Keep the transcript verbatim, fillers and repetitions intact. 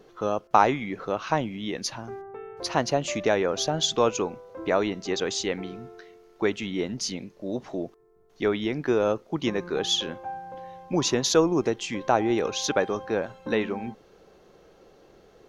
和白语和汉语演唱。唱腔曲调有三十多种，表演节奏鲜明，规矩严谨古朴，有严格固定的格式。目前收录的剧大约有四百多个，内容